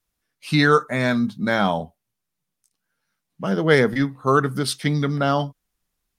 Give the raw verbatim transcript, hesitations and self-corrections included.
Here and now. By the way, have you heard of this kingdom now?